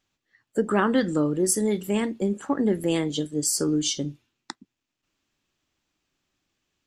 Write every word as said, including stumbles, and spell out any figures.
The grounded load is an important advantage of this solution.